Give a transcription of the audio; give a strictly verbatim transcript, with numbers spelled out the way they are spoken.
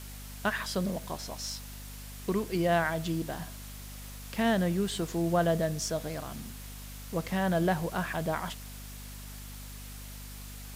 أحسن القصص رؤيا عجيبة. كان يوسف ولدا صغيرا وكان له أحد عشر